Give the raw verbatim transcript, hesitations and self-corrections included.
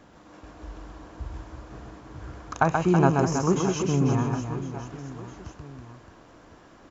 Афина, ты слышишь меня?